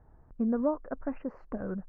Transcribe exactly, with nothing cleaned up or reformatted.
In the rock a precious stone,